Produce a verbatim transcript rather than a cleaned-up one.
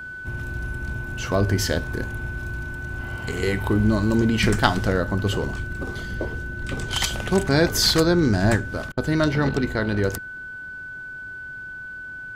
Su altri sette. E non, non mi dice il counter a quanto sono. Sto pezzo di merda. Fatemi mangiare un po' di carne di altri.